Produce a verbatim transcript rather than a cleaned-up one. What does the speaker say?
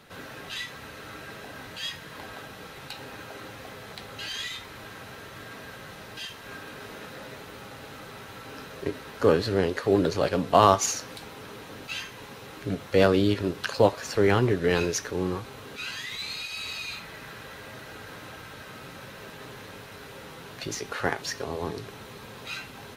It goes around corners like a bus. You can barely even clock three hundred round this corner. Piece of crap, Skyline.